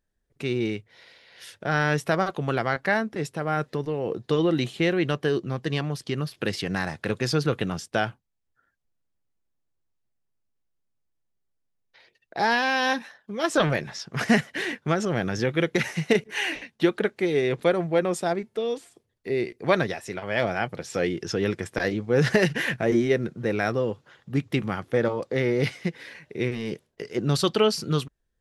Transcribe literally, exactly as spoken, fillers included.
que ah, estaba como la vacante, estaba todo, todo ligero y no, te- no teníamos quien nos presionara. Creo que eso es lo que nos está. Ah, más o menos, más o menos. Yo creo que, yo creo que fueron buenos hábitos. Eh, bueno, ya sí lo veo, ¿verdad? Pero soy, soy el que está ahí, pues, ahí en, del lado víctima. Pero eh, eh, eh, nosotros nos